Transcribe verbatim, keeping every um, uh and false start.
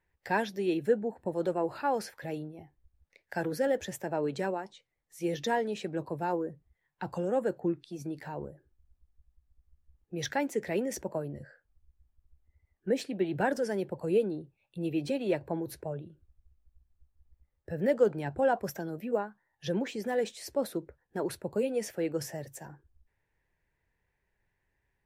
Każdy jej wybuch powodował chaos w krainie. Karuzele przestawały działać, zjeżdżalnie się blokowały, a kolorowe kulki znikały. Mieszkańcy Krainy Spokojnych. Myśli byli bardzo zaniepokojeni i nie wiedzieli, jak pomóc Poli. Pewnego dnia Pola postanowiła, że musi znaleźć sposób na uspokojenie swojego serca.